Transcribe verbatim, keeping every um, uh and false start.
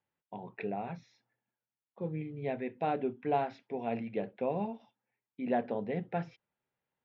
En classe, comme il n'y avait pas de place pour Alligator, il attendait patiemment.